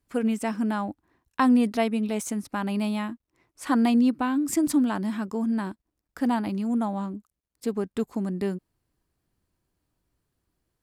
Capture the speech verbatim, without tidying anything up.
फोरनि जाहोनाव आंनि ड्राइभिं लाइसेन्स बानायनाया सान्नायनि बांसिन सम लानो हागौ होन्ना खोनानायनि उनाव आं जोबोद दुखु मोनदों।